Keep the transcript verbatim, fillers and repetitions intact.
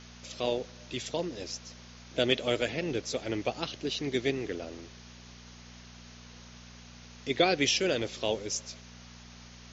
Frau, die fromm ist, damit eure Hände zu einem beachtlichen Gewinn gelangen. Egal wie schön eine Frau ist,